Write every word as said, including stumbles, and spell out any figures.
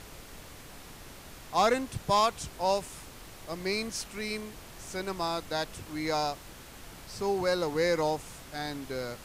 aren't part of a mainstream cinema that we are so well aware of and uh,